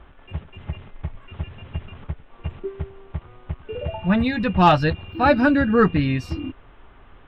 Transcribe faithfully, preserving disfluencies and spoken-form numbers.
When you deposit five hundred rupees